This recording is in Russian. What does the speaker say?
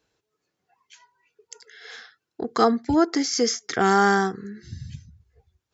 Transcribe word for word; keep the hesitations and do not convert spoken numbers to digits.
у компота сестра